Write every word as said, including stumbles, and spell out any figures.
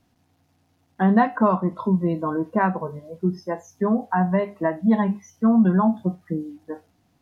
Un accord est trouvé dans le cadre des négociations avec la direction de l'entreprise.